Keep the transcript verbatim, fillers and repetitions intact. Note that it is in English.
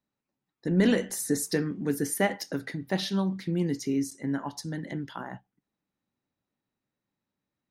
The millet system was a set of confessional communities in the Ottoman Empire.